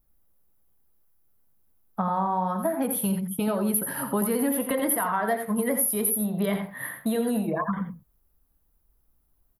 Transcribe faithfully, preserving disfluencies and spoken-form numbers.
哦，那还挺挺有意思。我觉得就是跟着小孩儿再重新再学习一遍英语啊。